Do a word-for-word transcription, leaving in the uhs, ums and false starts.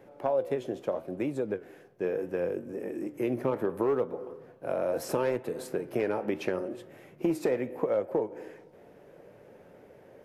Politicians talking. These are the, the, the, the incontrovertible uh, scientists that cannot be challenged. He stated, qu uh, quote,